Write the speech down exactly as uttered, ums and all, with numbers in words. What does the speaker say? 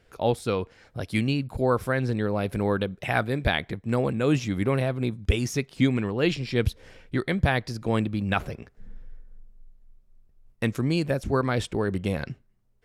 also, like, you need core friends in your life in order to have impact. If no one knows you, if you don't have any basic human relationships, your impact is going to be nothing. And for me, that's where my story began.